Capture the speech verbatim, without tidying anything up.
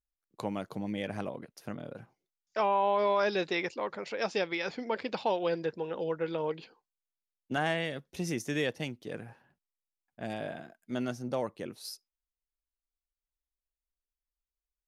kommer att komma med i det här laget framöver. Ja, eller ett eget lag kanske. Alltså jag vet, man kan inte ha oändligt många orderlag. Nej, precis, det är det jag tänker. Eh, men nästan Dark Elves.